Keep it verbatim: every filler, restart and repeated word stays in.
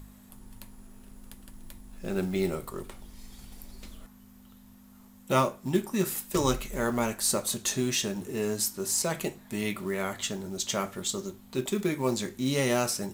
an amino group. Now, nucleophilic aromatic substitution is the second big reaction in this chapter. So the, the two big ones are E A S and